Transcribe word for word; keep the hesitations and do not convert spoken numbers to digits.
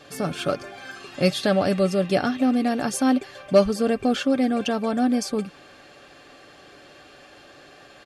سال شد. اجتماع بزرگ اهل من العسل با حضور پرشور نوجوانان سوگ